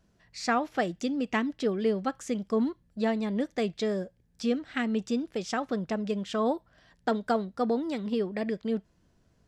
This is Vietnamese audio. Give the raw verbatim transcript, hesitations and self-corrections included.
sáu phẩy chín mươi tám triệu liều vaccine cúm do nhà nước tài trợ, chiếm hai mươi chín phẩy sáu phần trăm dân số. Tổng cộng có bốn nhãn hiệu đã được nêu.